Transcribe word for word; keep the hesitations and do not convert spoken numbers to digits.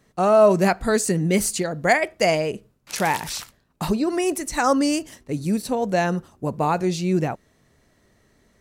Oh, that person missed your birthday. Trash. Oh, you mean to tell me that you told them what bothers you that